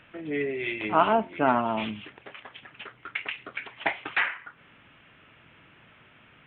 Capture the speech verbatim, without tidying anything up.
Hey. Awesome.